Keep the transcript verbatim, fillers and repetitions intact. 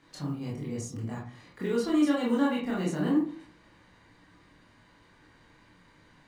정리해드리겠습니다. 그리고 손희정의 문화비평에서는